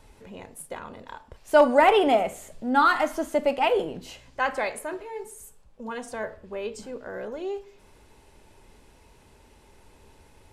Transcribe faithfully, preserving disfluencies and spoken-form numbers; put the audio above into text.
pants down and up. So readiness, not a specific age. That's right. Some parents want to start way too early.